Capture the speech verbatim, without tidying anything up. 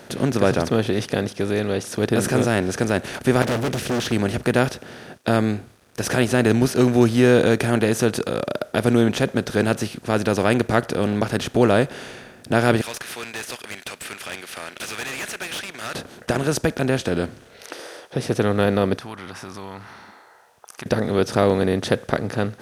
und so weiter. Das habe ich zum Beispiel echt gar nicht gesehen, weil ich zu weit hin. Das kann sein, das kann sein. Auf jeden Fall hat er wirklich viel geschrieben und ich habe gedacht, ähm, das kann nicht sein, der muss irgendwo hier, äh, der ist halt äh, einfach nur im Chat mit drin, hat sich quasi da so reingepackt und macht halt die Spurlei. Nachher habe ich rausgefunden, der ist doch irgendwie in die Top fünf reingefahren. Also wenn er die ganze Zeit geschrieben hat, dann Respekt an der Stelle. Vielleicht hat er noch eine andere Methode, dass er so Gedankenübertragung in den Chat packen kann.